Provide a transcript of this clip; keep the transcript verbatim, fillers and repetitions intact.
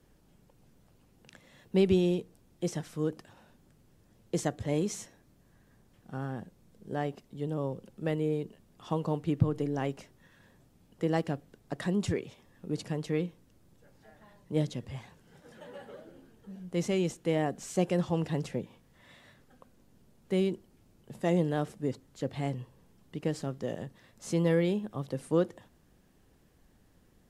Maybe it's a food, it's a place. Uh, like, you know, many Hong Kong people, they like, they like a, a country. Which country? Japan. Yeah, Japan. They say it's their second home country. They fell in love with Japan because of the scenery of the food,